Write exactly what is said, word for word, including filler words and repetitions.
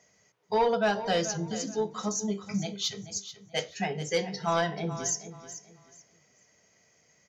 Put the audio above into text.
all about those invisible cosmic connections that transcend time and distance.